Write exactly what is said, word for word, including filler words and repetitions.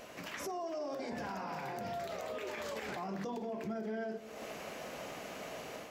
Szólógitár! A dobok mögött